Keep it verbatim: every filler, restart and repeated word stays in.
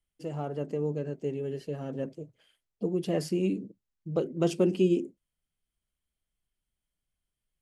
से हार जाते हैं, वो कहता है तेरी वजह से हार जाते हैं। तो कुछ ऐसी बचपन की